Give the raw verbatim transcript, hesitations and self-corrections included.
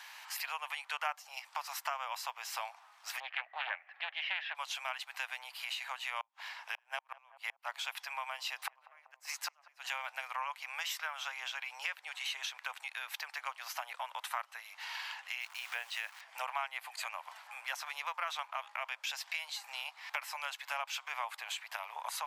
Stwierdzono wynik dodatni, pozostałe osoby są z wynikiem ujemnym. W dniu dzisiejszym otrzymaliśmy te wyniki, jeśli chodzi o neurologię, także w tym momencie decyzji co dalej z oddziałem neurologii. Myślę, że jeżeli nie w dniu dzisiejszym, to w, w tym tygodniu zostanie on otwarty i, i, i będzie normalnie funkcjonował. Ja sobie nie wyobrażam, aby przez pięć dni personel szpitala przebywał w tym szpitalu. Osoby